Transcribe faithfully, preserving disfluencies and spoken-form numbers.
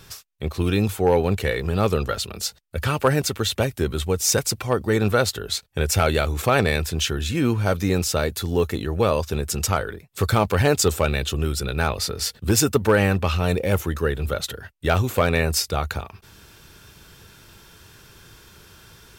including four oh one k and other investments. A comprehensive perspective is what sets apart great investors, and it's how Yahoo Finance ensures you have the insight to look at your wealth in its entirety. For comprehensive financial news and analysis, visit the brand behind every great investor, yahoo finance dot com.